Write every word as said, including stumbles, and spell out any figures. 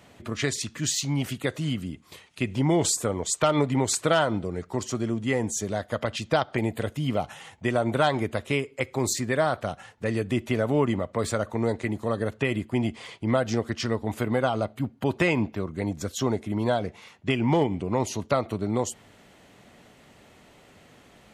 I processi più significativi che dimostrano, stanno dimostrando nel corso delle udienze la capacità penetrativa della 'ndrangheta, che è considerata dagli addetti ai lavori, ma poi sarà con noi anche Nicola Gratteri, quindi immagino che ce lo confermerà, la più potente organizzazione criminale del mondo, non soltanto del nostro